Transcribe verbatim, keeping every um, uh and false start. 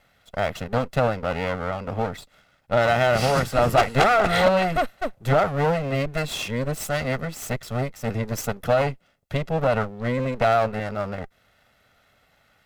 Actually, don't tell anybody I ever owned a horse. But I had a horse, and I was like, do I really, do I really need to shoe this thing every six weeks? And he just said, Clay, people that are really dialed in on their